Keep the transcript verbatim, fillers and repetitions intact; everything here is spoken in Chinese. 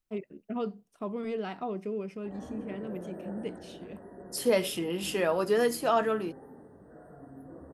然后好不容易来澳洲，我说离新西兰那么近，肯定得去。确实是，我觉得去澳洲旅